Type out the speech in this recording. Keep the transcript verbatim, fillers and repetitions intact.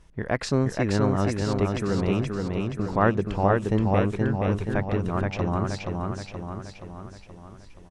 Your Excellency then allows the stake to remain, to remain, inquired the tall, thin banker with affected nonchalance.